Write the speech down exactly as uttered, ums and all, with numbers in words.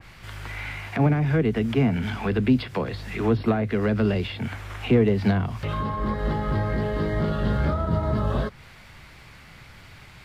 And when I heard it again with the Beach Boys, it was like a revelation. Here it is now.